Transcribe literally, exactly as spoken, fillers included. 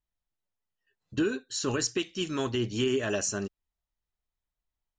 Deux sont respectivement dédiés à la Sainte Vierge.